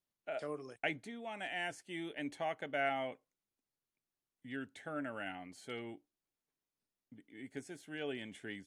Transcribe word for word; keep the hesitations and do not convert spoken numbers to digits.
uh, totally. I do want to ask you and talk about your turnaround. So, because this really intrigues